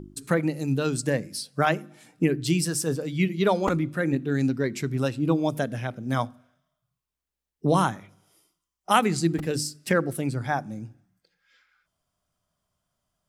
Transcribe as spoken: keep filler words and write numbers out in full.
was pregnant in those days, right? You know, Jesus says, you, you don't want to be pregnant during the Great Tribulation. You don't want that to happen. Now, why? Obviously, because terrible things are happening.